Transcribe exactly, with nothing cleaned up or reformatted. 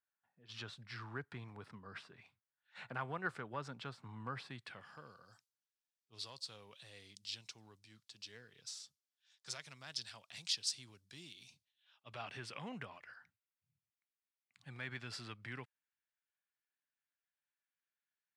is just dripping with mercy. And I wonder if it wasn't just mercy to her, it was also a gentle rebuke to Jairus. Because I can imagine how anxious he would be about his own daughter. And maybe this is a beautiful